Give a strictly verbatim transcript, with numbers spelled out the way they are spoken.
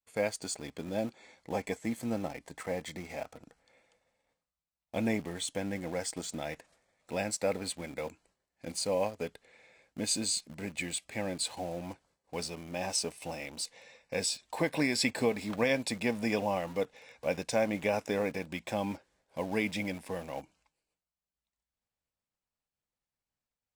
fast asleep, and then, like a thief in the night, the tragedy happened. A neighbor, spending a restless night, glanced out of his window and saw that Missus Bridger's parents' home was a mass of flames. As quickly as he could, he ran to give the alarm, but by the time he got there, it had become a raging inferno.